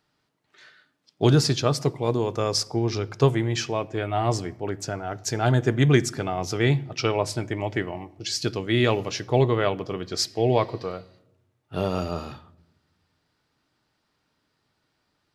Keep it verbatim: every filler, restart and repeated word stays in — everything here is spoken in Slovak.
Ľudia si často kladú otázku, že kto vymýšľa tie názvy policajnej akcie, najmä tie biblické názvy, a čo je vlastne tým motivom? Či ste to vy, alebo vaši kolegovia, alebo to robíte spolu, ako to je? Uh,